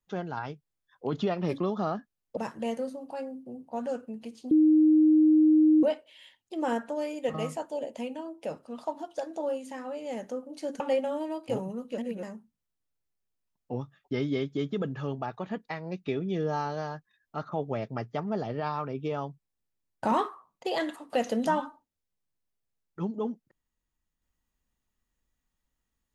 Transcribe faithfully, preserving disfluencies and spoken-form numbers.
Friend lại. Ủa chưa ăn thiệt luôn hả? Bạn bè tôi xung quanh cũng có đợt cái chi- ấy, nhưng mà tôi đợt đấy Ờ. sao tôi lại thấy nó kiểu nó không hấp dẫn tôi hay sao ấy, là tôi cũng chưa thấy đấy, nó nó Ủa, kiểu nó kiểu như nào. ủa vậy vậy vậy chứ bình thường bà có thích ăn cái kiểu như à, à, à, khô quẹt mà chấm với lại rau này kia không? Có, thích ăn kho quẹt chấm Đó, rau. đúng đúng.